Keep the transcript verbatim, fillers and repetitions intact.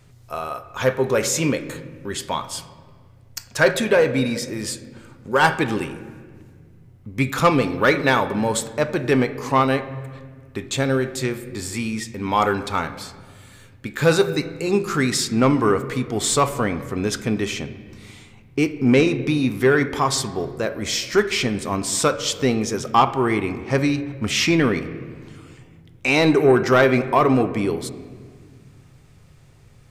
uh, hypoglycemic response. Type two diabetes is rapidly becoming right now the most epidemic chronic degenerative disease in modern times. Because of the increased number of people suffering from this condition, it may be very possible that restrictions on such things as operating heavy machinery and or driving automobiles